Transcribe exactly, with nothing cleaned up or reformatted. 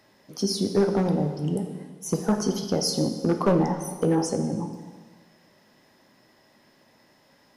Le tissu urbain de la ville, ses fortifications, le commerce et l'enseignement.